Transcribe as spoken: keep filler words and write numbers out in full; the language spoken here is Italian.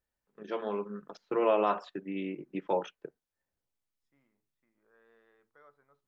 diciamo, ha solo la Lazio di, di forte. Sì, sì, eh, però se non